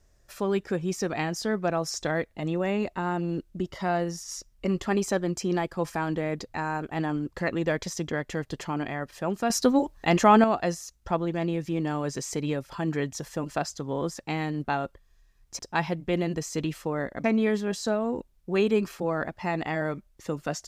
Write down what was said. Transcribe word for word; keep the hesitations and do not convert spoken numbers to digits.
fully cohesive answer, but I'll start anyway, um, because in twenty seventeen, I co-founded um, and I'm currently the artistic director of the Toronto Arab Film Festival. And Toronto, as probably many of you know, is a city of hundreds of film festivals. And about I had been in the city for ten years or so, waiting for a Pan-Arab film festival